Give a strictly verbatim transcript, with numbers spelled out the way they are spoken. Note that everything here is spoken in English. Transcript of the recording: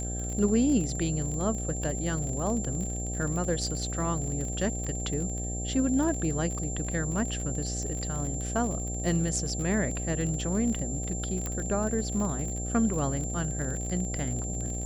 Louise being in love with that young Weldon her mother so strongly objected to, she would not be likely to care much for this Italian fellow, and Missus Merrick had enjoined him to keep her daughter's mind from dwelling on her entanglement.